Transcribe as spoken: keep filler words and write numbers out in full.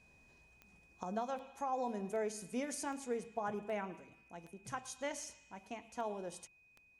Another problem in very severe sensory is body boundary. Like if you touch this, I can't tell where there's two